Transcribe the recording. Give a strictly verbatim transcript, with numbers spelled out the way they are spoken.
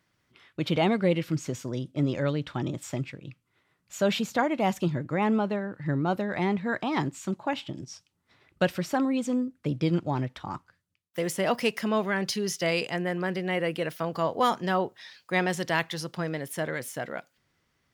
which had emigrated from Sicily in the early twentieth century. So she started asking her grandmother, her mother, and her aunts some questions. But for some reason, they didn't want to talk. They would say, okay, come over on Tuesday, and then Monday night I'd get a phone call. Well, no, Grandma has a doctor's appointment, et cetera, et cetera.